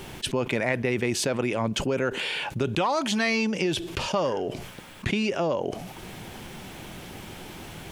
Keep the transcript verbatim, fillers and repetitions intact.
Facebook and at Dave A seventy on Twitter. The dog's name is Poe. P O.